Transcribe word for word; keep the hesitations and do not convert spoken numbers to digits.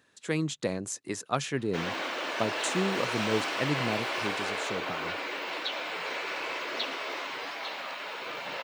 strange dance is ushered in by two of the most enigmatic pages of Chopin.